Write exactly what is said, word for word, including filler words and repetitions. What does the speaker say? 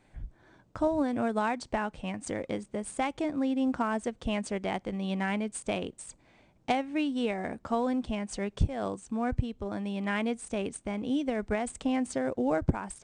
Colon or large bowel cancer is the second leading cause of cancer death in the United States. Every year, colon cancer kills more people in the United States than either breast cancer or prostate